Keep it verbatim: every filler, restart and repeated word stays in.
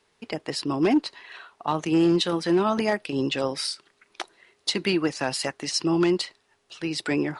at this moment, all the angels and all the archangels to be with us at this moment. Please bring your